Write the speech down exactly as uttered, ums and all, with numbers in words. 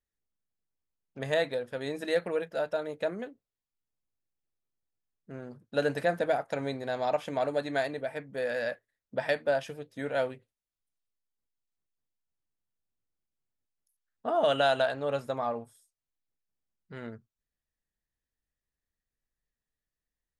مهاجر فبينزل ياكل ويطلع تاني يكمل. مم. لا ده انت كده متابع اكتر مني، انا ما اعرفش المعلومه دي مع اني بحب بحب اشوف الطيور قوي. اه لا لا، النورس ده معروف. امم.